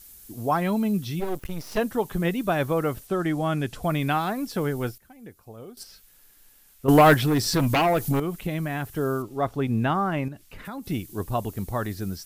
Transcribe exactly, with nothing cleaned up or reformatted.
Wyoming G O P Central Committee by a vote of thirty-one to twenty-nine, so it was kind of close. The largely symbolic move came after roughly nine county Republican parties in the